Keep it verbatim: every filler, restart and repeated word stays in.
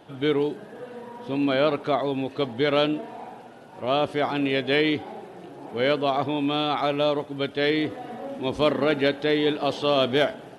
يكبر ثم يركع مكبرا رافعا يديه ويضعهما على ركبتيه مفرجتي الأصابع